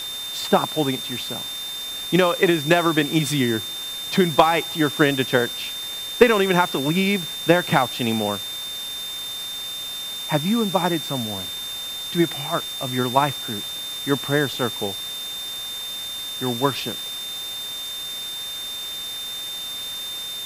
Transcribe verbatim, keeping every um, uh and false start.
Stop holding it to yourself. You know, it has never been easier to invite your friend to church. They don't even have to leave their couch anymore. Have you invited someone to be a part of your life group, your prayer circle, your worship?